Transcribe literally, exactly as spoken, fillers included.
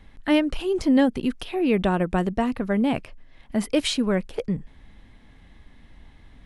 I am pained to note that you carry your daughter by the back of her neck, as if she were a kitten.